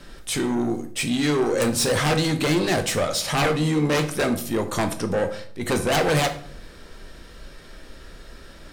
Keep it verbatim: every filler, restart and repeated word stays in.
to to you and say, how do you gain that trust? How do you make them feel comfortable? Because that would have